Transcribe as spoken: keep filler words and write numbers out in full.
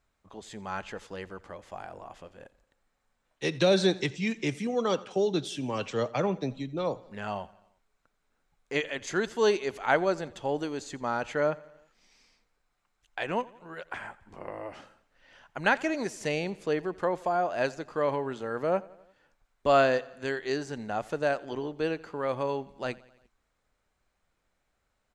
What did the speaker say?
Sumatra flavor profile off of it. It doesn't. If you if you were not told it's Sumatra, I don't think you'd know. No. It, it, truthfully, if I wasn't told it was Sumatra, I don't. Re- uh, I'm not getting the same flavor profile as the Corojo Reserva, but there is enough of that little bit of Corojo, like